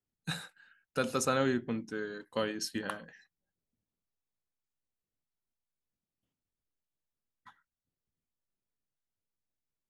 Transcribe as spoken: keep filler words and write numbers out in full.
تالتة ثانوي كنت كويس فيها يعني.